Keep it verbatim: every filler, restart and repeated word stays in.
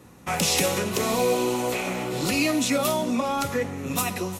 Sheldon Grove, Liam, Joe, Margaret, Michael,